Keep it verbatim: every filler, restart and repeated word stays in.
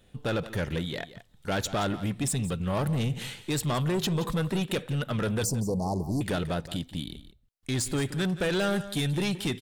तलब कर लई है। राजपाल वीपी सिंह बदनौर ने इस मामले च मुख्यमंत्री कैप्टन अमरिंदर सिंह दे नाल भी गलबात कीती। इस तो एक दिन पहला केंद्रीय